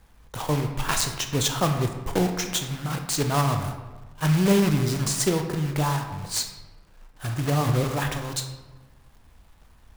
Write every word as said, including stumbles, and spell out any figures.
The whole passage was hung with portraits of knights in armour, and ladies in silken gowns, and the armour rattled.